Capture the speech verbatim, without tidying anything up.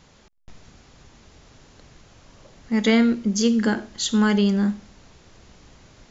рем дигга шмарина